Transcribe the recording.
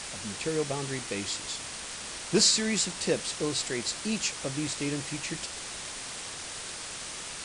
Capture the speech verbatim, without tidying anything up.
of material boundary bases. This series of tips illustrates each of these datum feature